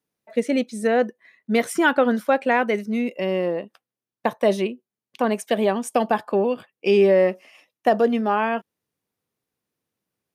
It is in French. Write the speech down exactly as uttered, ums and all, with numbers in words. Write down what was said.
apprécié l'épisode. Merci encore une fois, Claire, d'être venue euh, partager ton expérience, ton parcours et euh, ta bonne humeur.